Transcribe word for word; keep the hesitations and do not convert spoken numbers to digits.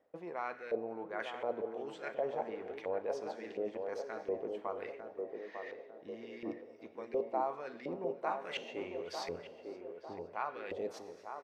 virada num lugar chamado Pouso da Cajaíba, que é uma dessas vilinhas de pescador que eu te falei. E, e quando eu tava ali, não tava cheio assim. Não tava, a gente